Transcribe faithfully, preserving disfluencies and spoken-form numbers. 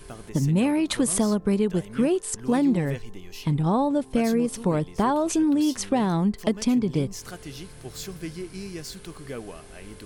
The marriage was celebrated with great splendor, and all the fairies for a thousand leagues round attended it.